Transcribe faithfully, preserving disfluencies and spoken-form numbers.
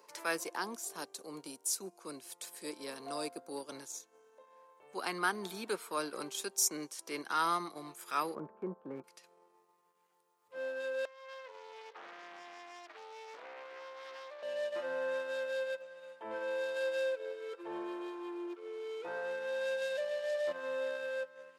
weil sie Angst hat um die Zukunft für ihr Neugeborenes. Wo ein Mann liebevoll und schützend den Arm um Frau und Kind legt.